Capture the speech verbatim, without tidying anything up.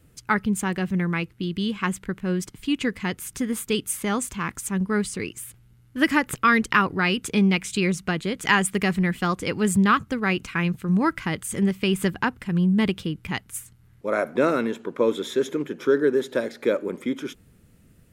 Arkansas Governor Mike Beebe has proposed future cuts to the state's sales tax on groceries. The cuts aren't outright in next year's budget, as the governor felt it was not the right time for more cuts in the face of upcoming Medicaid cuts. What I've done is propose a system to trigger this tax cut when future